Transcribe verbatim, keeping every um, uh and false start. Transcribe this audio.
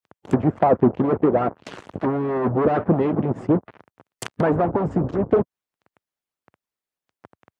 De fato, eu queria pegar o buraco negro em si, mas não consegui.